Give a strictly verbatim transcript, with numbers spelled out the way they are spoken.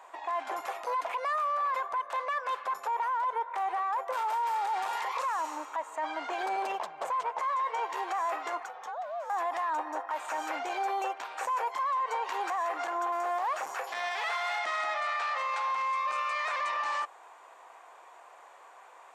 लखनऊ और पटना में तकरार करा दो, राम कसम दिल्ली सरकार हिला दो, राम कसम दिल्ली सरकार हिला दो।